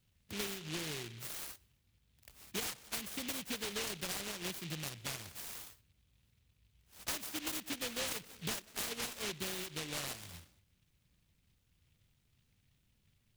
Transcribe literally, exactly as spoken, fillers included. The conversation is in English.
words. Yeah, I'm submitted to the Lord, but I won't listen to my boss. I'm submitted to the Lord, but I won't obey the law.